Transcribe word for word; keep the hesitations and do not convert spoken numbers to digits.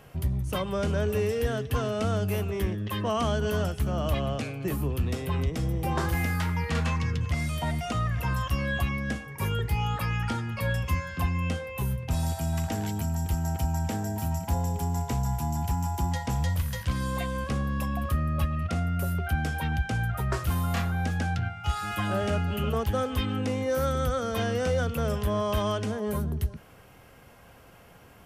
සමනලේ අතාගෙන පාර අසා තිබුණේ අයත් නොදන්නිය අය යනවානය